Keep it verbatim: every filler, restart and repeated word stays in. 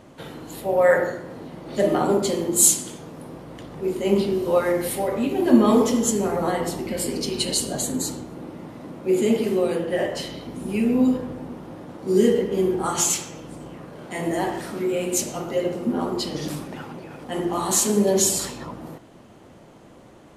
for the mountains. We thank you, Lord, for even the mountains in our lives because they teach us lessons. We thank you, Lord, that you live in us, and that creates a bit of a mountain, an awesomeness,